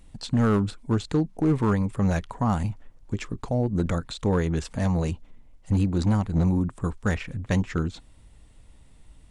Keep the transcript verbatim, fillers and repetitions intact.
Its nerves were still quivering from that cry, which recalled the dark story of his family, and he was not in the mood for fresh adventures.